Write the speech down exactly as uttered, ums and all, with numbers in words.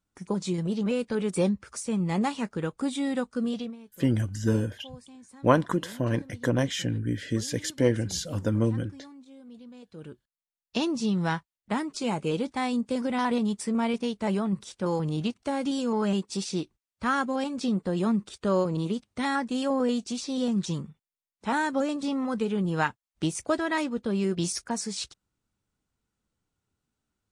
ごじゅうミリメートル 全幅線 ななひゃくろくじゅうろくミリメートル Being observed, one could find a connection with his experience of the moment. エンジンはランチやデルタインテグラーレに積まれていたよん気筒にリッター ディーオーエイチシー、ターボエンジンとよん気筒にリッター ディーオーエイチシー エンジン。ターボエンジンモデルにはビスコドライブというビスカス式